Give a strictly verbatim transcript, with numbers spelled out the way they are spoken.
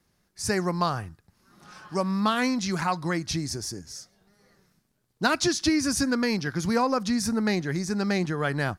Say remind. Remind you how great Jesus is. Not just Jesus in the manger, because we all love Jesus in the manger. He's in the manger right now.